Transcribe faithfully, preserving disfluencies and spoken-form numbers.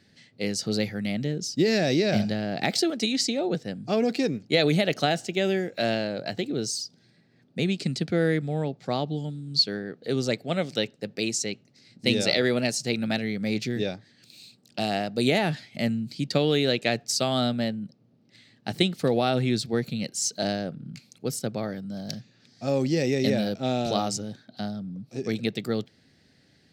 is Jose Hernandez. Yeah, yeah. And uh, actually went to U C O with him. Oh, no kidding. Yeah, we had a class together. Uh, I think it was maybe contemporary moral problems, or it was like one of like the, the basic things yeah. that everyone has to take no matter your major. Yeah. Uh, but yeah, and he totally, like, I saw him, and I think for a while he was working at, um, what's the bar in the... Oh, yeah, yeah, in yeah. the uh, plaza, um, where you can get the grilled...